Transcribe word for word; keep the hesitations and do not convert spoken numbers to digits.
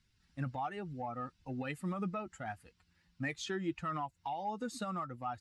in a body of water away from other boat traffic. Make sure you turn off all other sonar devices